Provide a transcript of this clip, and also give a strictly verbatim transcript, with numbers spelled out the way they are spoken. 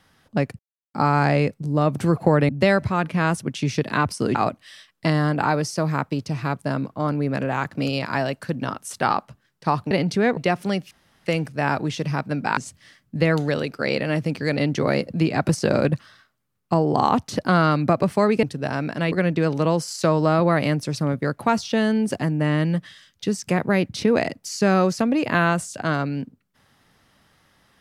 Like, I loved recording their podcast, which you should absolutely out. And I was so happy to have them on We Met at Acme. I like could not stop talking into it. Definitely think that we should have them back. They're really great. And I think you're going to enjoy the episode a lot. Um, but before we get to them, and I'm going to do a little solo where I answer some of your questions and then just get right to it. So somebody asked, um,